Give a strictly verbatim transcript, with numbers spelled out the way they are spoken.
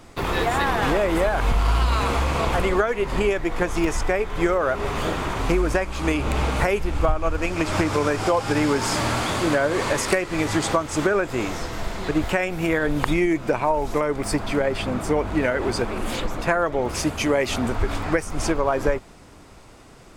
Yeah. Yeah, yeah. And he wrote it here because he escaped Europe. He was actually hated by a lot of English people. They thought that he was, you know, escaping his responsibilities. But he came here and viewed the whole global situation and thought, you know, it was a terrible situation that the Western civilization